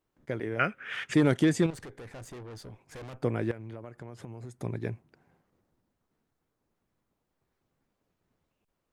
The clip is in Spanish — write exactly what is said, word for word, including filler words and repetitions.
calidad. Sí, no, aquí decimos que Texas sí eso. Se llama Tonayán. La marca más famosa es Tonayán.